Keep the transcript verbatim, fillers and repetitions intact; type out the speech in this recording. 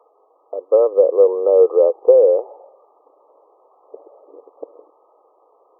above that little node right there.